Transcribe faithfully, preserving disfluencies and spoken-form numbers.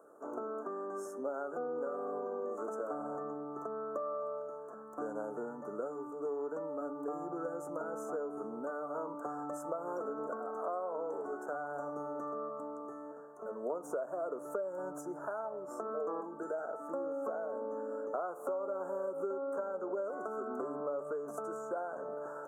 smiling all the time. Then I learned to love the Lord and my neighbor as myself, and now I'm smiling all the time. And once I had a fancy house, and oh, did I feel fine. I thought I had the kind of wealth that made my face to shine.